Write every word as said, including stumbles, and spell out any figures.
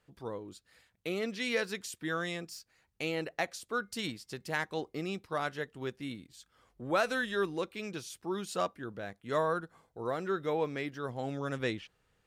pros. Angie has experience and expertise to tackle any project with ease. Whether you're looking to spruce up your backyard or undergo a major home renovation,